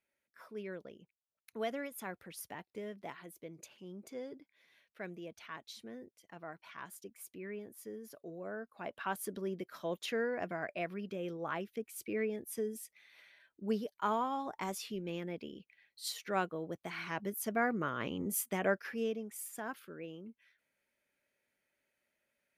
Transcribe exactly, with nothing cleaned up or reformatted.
clearly. Whether it's our perspective that has been tainted from the attachment of our past experiences, or quite possibly the culture of our everyday life experiences, we all, as humanity, struggle with the habits of our minds that are creating suffering